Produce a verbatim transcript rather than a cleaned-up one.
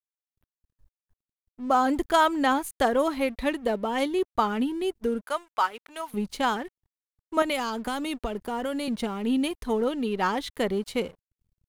બાંધકામના સ્તરો હેઠળ દબાયેલી પાણીની દુર્ગમ પાઈપનો વિચાર મને આગામી પડકારોને જાણીને થોડો નિરાશ કરે છે.